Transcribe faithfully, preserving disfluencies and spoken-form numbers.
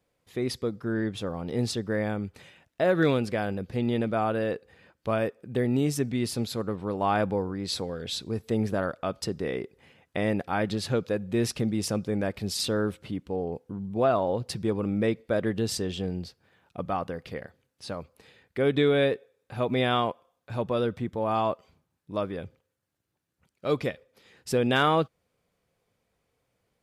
Facebook groups or on Instagram. Everyone's got an opinion about it, but there needs to be some sort of reliable resource with things that are up to date. And I just hope that this can be something that can serve people well to be able to make better decisions about their care. So go do it. Help me out. Help other people out. Love you. Okay. So now